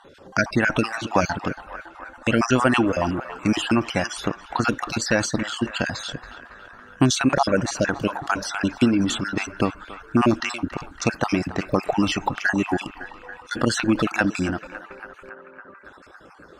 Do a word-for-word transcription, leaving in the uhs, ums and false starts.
Ha tirato il sguardo. Era un giovane uomo e mi sono chiesto cosa potesse essere successo. Non sembrava destare preoccupazioni, quindi mi sono detto: non ho tempo, certamente qualcuno si occuperà di lui. Ho proseguito il cammino.